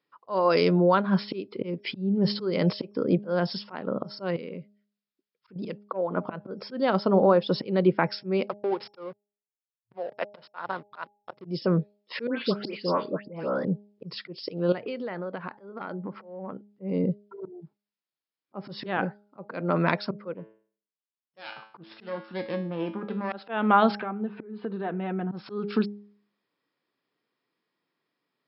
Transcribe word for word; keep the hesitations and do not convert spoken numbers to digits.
Og øh, moren har set øh, pigen med stød i ansigtet i badeværelsesspejlet, og så øh, fordi at gården er brændt ned tidligere, og så nogle år efter, så ender de faktisk med at bo et sted, hvor at der starter en brand, og det ligesom føles måske som om, at det har været en, en skytsengel, eller et eller andet, der har advaret den på forhånd, øh, og forsøgt ja. at gøre den opmærksom på det. Ja, gudskelov for den nabo. Det må også være en meget skræmmende følelse, det der med, at man har siddet fuldstændig